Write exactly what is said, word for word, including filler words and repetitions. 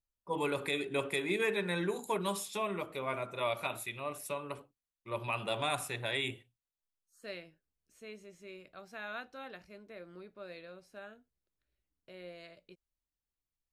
Como los que, los que viven en el lujo no son los que van a trabajar, sino son los, los mandamases ahí. Sí, sí, sí, sí. O sea, va toda la gente muy poderosa. eh,